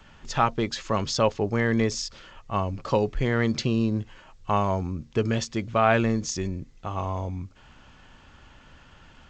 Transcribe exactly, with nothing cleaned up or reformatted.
Topics from self-awareness, um, co-parenting, um, domestic violence, and um,